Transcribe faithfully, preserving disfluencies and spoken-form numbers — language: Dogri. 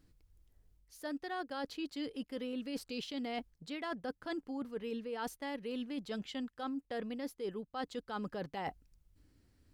संतरागाछी च इक रेलवे स्टेशन ऐ जेह्‌ड़ा दक्खन पूर्व रेलवे आस्तै रेलवे जंक्शन कम टर्मिनस दे रूपा च कम्म करदा ऐ।